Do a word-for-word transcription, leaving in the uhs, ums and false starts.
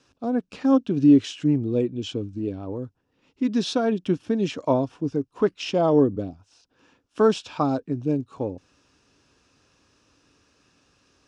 On account of the extreme lateness of the hour, he decided to finish off with a quick shower bath, first hot and then cold.